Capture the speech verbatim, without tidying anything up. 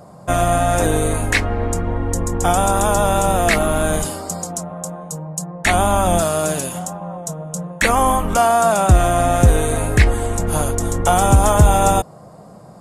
I, I, I don't lie. I, I